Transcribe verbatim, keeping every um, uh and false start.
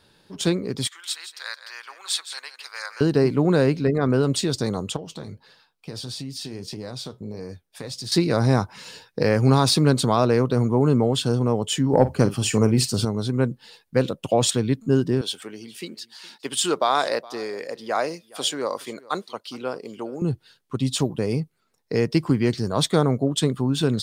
to ting. Det skyldes et, at Lone simpelthen ikke kan være med i dag. Lone er ikke længere med om tirsdagen og om torsdagen, kan jeg så sige til, til jer sådan øh, faste seere her. Uh, hun har simpelthen så meget at lave. Da hun vågnede i morges, havde hun over tyve opkald fra journalister, så hun har simpelthen valgt at drosle lidt ned. Det er selvfølgelig helt fint. Det betyder bare, at, øh, at jeg forsøger at finde andre kilder end Lone på de to dage. Uh, det kunne i virkeligheden også gøre nogle gode ting for udsendelsen.